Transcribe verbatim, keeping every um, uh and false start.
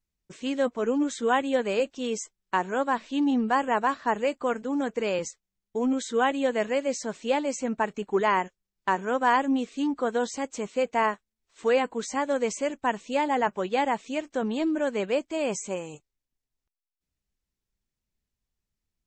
Producido por un usuario de X, arroba Jimin barra baja record trece, un usuario de redes sociales en particular, arroba army cincuenta y dos H Z, fue acusado de ser parcial al apoyar a cierto miembro de B T S.